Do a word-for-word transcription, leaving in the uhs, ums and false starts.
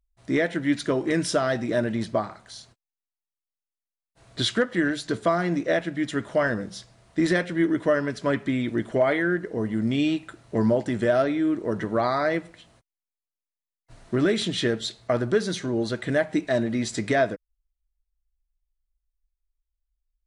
The attributes go inside the entities box. Descriptors define the attribute's requirements. These attribute requirements might be required, or unique, or multi-valued, or derived. Relationships are the business rules that connect the entities together.